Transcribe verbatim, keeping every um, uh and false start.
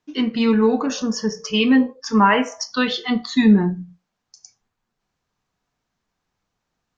In biologischen Systemen zumeist durch Enzyme.